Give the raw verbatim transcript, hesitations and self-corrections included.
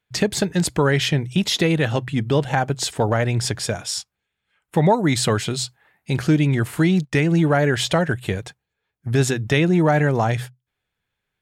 tips and inspiration each day to help you build habits for writing success. For more resources, including your free Daily Writer Starter Kit, visit daily writer life